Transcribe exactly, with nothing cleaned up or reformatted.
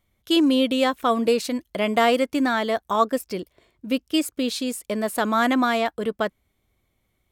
വിക്കി media foundation രണ്ടായിരത്തിനാല് ഓഗസ്റ്റിൽ Wikispecies എന്ന സമാനമായ ഒരു പദ്ധതി ആരംഭിച്ചു.